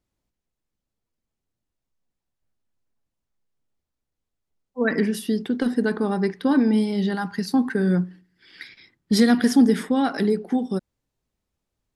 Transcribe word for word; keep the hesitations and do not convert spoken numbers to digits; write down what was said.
Ouais, je suis tout à fait d'accord avec toi, mais j'ai l'impression que j'ai l'impression des fois les cours